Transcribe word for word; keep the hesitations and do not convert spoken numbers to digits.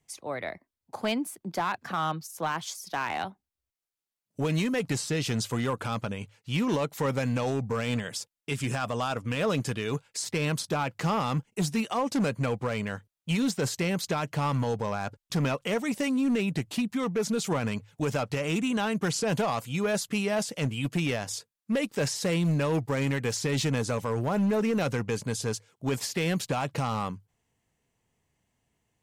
order. Quince.com slash style. When you make decisions for your company, you look for the no-brainers. If you have a lot of mailing to do, Stamps dot com is the ultimate no-brainer. Use the Stamps dot com mobile app to mail everything you need to keep your business running with up to eighty-nine percent off U S P S and U P S. Make the same no-brainer decision as over one million other businesses with Stamps dot com.